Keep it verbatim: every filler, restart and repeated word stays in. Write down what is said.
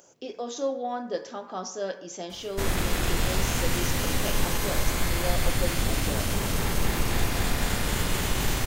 It also warned the Town Council essential maintenance service contract after a similar open tender.